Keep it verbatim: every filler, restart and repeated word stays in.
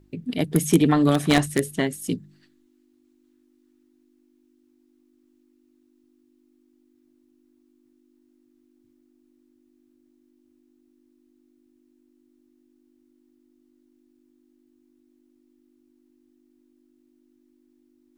e, e questi rimangono fine a se stessi.